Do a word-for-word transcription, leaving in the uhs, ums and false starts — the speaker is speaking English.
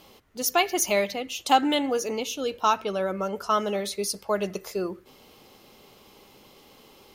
Despite his heritage, Tubman was initially popular among commoners who supported the coup.